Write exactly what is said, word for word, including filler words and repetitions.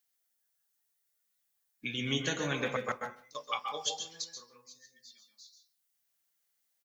Limita con el departamento Apóstoles, Provincias y Misiones.